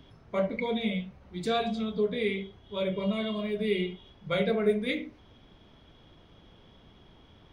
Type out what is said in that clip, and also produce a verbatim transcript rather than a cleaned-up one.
పట్టుకొని విచారించడంతో వారి పన్నాగం అనేది బయటపడింది.